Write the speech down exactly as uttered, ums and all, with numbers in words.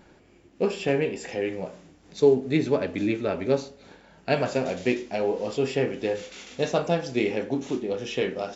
because sharing is caring [what] so this is what I believe lah because I myself I bake I will also share with them then sometimes they have good food they also share with us